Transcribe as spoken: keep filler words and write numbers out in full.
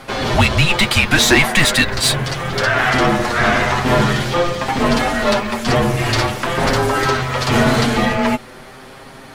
We need to keep a safe distance.